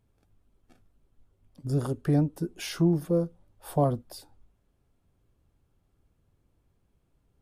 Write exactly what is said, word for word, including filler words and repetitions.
De repente chuva forte